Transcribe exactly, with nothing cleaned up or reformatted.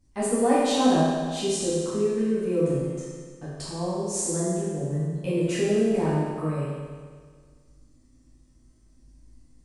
As the light shot up, she stood clearly revealed in it, a tall, slender woman in a trailing gown of gray.